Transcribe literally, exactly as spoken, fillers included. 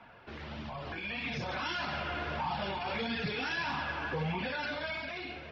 और दिल्ली की सरकार आतंकवादियों ने चिल्लाया तो मुझे ना